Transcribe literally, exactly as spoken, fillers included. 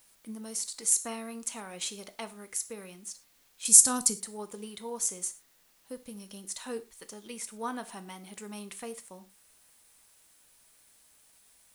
In the most despairing terror she had ever experienced, she started toward the lead horses, hoping against hope that at least one of her men had remained faithful.